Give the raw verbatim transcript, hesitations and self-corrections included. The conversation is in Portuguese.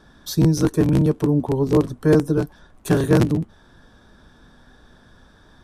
cinza caminha por um corredor de pedra carregando